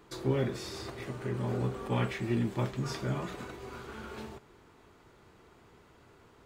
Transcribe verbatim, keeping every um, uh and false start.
cores. Deixa eu pegar um outro pote de limpar pincel.